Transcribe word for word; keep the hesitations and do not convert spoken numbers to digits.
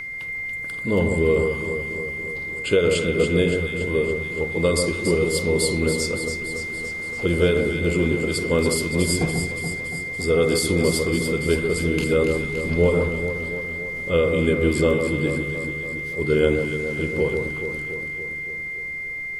No, v včerajšnjega dne v popoldanskih urah smo osumljenca privedli dežurni preiskovalni sodnici zaradi suma storitve dveh kaznivih dejanj umora in je bil zanj tudi odrejen pripor.